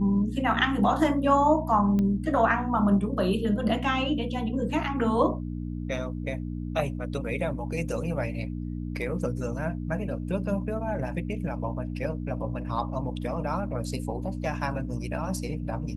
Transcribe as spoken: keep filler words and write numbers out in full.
khi nào ăn thì bỏ thêm vô, còn cái đồ ăn mà mình chuẩn bị đừng có để cay để cho những người khác ăn được. Ok ok. Ê, mà tôi nghĩ ra một cái ý tưởng như vậy nè, kiểu thường thường á mấy cái đợt trước á, trước á là picnic là bọn mình kiểu là bọn mình họp ở một chỗ đó rồi sẽ phụ trách cho hai ba người gì đó sẽ đảm nhiệm